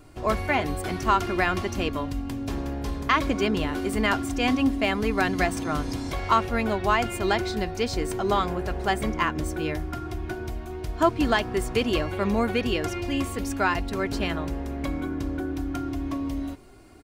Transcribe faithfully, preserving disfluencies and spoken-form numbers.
or friends and talk around the table. Academia is an outstanding family-run restaurant, offering a wide selection of dishes along with a pleasant atmosphere. Hope you like this video. For more videos, please subscribe to our channel.